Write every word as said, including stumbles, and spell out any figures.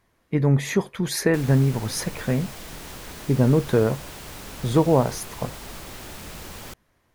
et donc surtout celle d'un livre sacré et d'un auteur, Zoroastre.